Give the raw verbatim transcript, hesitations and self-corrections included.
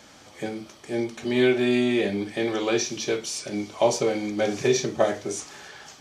in, in community and in relationships and also in meditation practice,